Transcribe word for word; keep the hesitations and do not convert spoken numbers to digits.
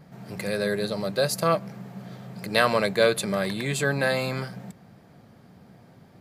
Okay, there it is on my desktop. Now I'm going to go to my username